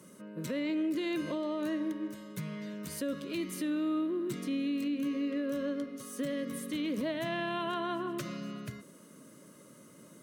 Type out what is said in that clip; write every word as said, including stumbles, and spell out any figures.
wegen dem Ohren sog ich zu dir, setz dich her.